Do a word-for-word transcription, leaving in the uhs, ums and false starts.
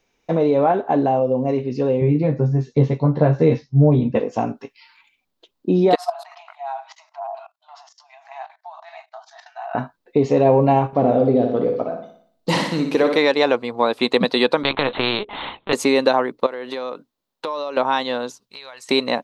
medieval al lado de un edificio de vidrio, entonces ese contraste es muy interesante. Y aparte quería visitar los estudios de Harry Potter, entonces nada, esa era una parada obligatoria para mí. Creo que haría lo mismo, definitivamente. Yo también crecí, crecí viendo Harry Potter. Yo todos los años iba al cine